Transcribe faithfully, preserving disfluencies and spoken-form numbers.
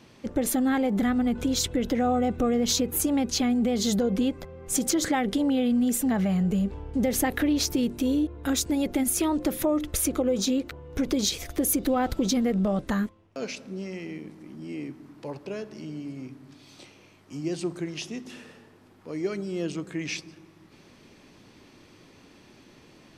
personale dramën e tij shpirtërore, por edhe shqetësimet që ai ndesh çdo ditë, siç është largimi i rinis nga vendi, ndërsa krishti i tij është në një tension të fortë psikologjik për të gjithë këtë situatë ku gjendet bota. Është një një portret i i Jezu Krishtit, po jo një Jezu Krisht